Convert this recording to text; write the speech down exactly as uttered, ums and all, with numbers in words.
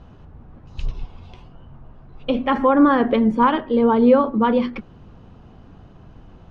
Esta forma de pensar le valió varias críticas.